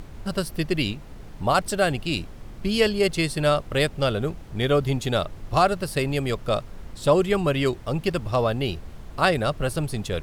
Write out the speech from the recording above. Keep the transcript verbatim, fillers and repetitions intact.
ప్రస్తుత స్థితిని మార్చడానికి పిఎల్ఏ చేసిన ప్రయత్నాలను నిరోధించిన భారత సైన్యం యొక్క శౌర్యం మరియు అంకితభావాన్ని ఆయన ప్రశంసించారు.